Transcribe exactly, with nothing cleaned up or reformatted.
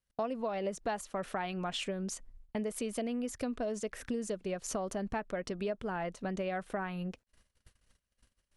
Olive oil is best for frying mushrooms, and the seasoning is composed exclusively of salt and pepper to be applied when they are frying.